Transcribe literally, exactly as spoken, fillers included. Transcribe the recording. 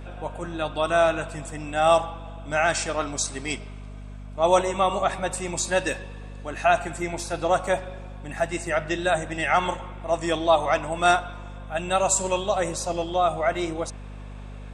وكل ضلالة في النار. معاشر المسلمين، روى الإمام أحمد في مسنده والحاكم في مستدركه من حديث عبد الله بن عمرو رضي الله عنهما أن رسول الله صلى الله عليه وسلم